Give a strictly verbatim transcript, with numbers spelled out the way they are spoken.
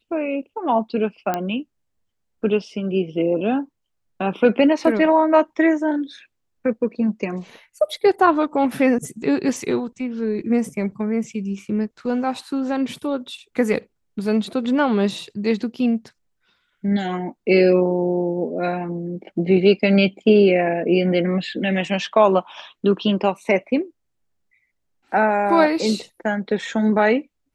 Foi, foi uma altura funny, por assim dizer. Ah, foi pena só ter Pronto. lá andado três anos. Foi pouquinho tempo. Sabes que eu estava convencida, eu, eu, eu tive imenso tempo convencidíssima que tu andaste os anos todos. Quer dizer, os anos todos não, mas desde o quinto. Não, eu ahm, vivi com a minha tia e andei numa es- na mesma escola do quinto ao sétimo. Ah, Pois, entretanto, eu chumbei.